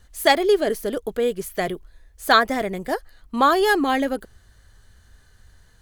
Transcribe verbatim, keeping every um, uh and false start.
సరళి వరుసలు ఉపయోగిస్తారు, సాధారణంగా మాయామాళవ.